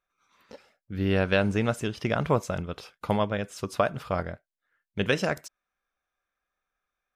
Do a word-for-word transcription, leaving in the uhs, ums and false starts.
Wir werden sehen, was die richtige Antwort sein wird. Kommen aber jetzt zur zweiten Frage. Mit welcher Aktion